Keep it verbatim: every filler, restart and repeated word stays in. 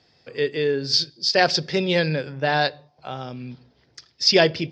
It is staff's opinion that um, C I P